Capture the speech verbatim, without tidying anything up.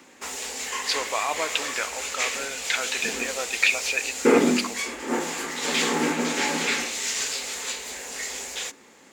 Zur Bearbeitung der Aufgabe teilte der Lehrer die Klasse in Arbeitsgruppen.